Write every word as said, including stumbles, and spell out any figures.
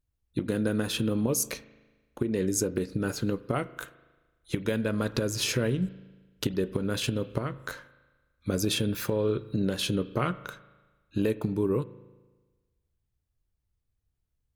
Uganda National Mosque, Queen Elizabeth National Park, Uganda Martyrs Shrine, Kidepo National Park, Musician Fall National Park, Lake Mburo,